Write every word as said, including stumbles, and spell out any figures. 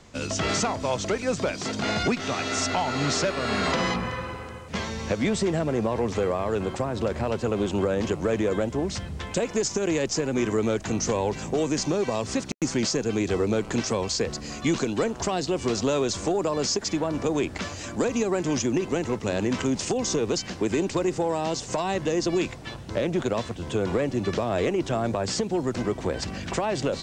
South Australia's best, weeknights on seven. Have you seen how many models there are in the Chrysler colour television range of radio rentals? Take this thirty-eight centimetre remote control or this mobile fifty-three centimetre remote control set. You can rent Chrysler for as low as four dollars sixty-one per week. Radio Rental's unique rental plan includes full service within twenty-four hours, five days a week. And you can offer to turn rent into buy any time by simple written request. Chrysler,